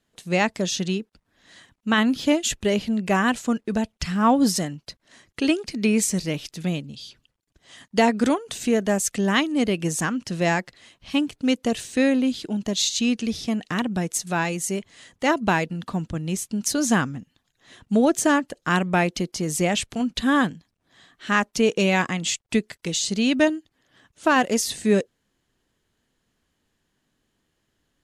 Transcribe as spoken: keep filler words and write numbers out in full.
Werke schrieb, manche sprechen gar von über tausend. Klingt dies recht wenig. Der Grund für das kleinere Gesamtwerk hängt mit der völlig unterschiedlichen Arbeitsweise der beiden Komponisten zusammen. Mozart arbeitete sehr spontan. Hatte er ein Stück geschrieben, war es für